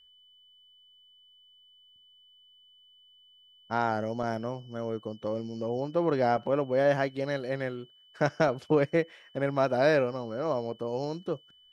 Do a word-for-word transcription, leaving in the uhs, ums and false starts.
Ah, no, mano, me voy con todo el mundo junto porque ah, pues los voy a dejar aquí en el, en el, pues, en el matadero, no, bueno, vamos todos juntos.